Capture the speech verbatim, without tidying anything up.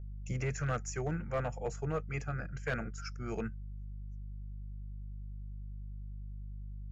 Die Detonation war noch aus hundert Metern Entfernung zu spüren.